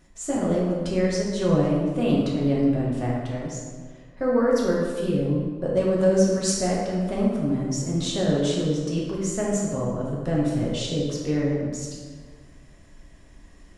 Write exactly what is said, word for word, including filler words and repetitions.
Sally, with tears of joy, thanked her young benefactress. Her words were few, but they were those of respect and thankfulness, and showed she was deeply sensible of the benefit she experienced.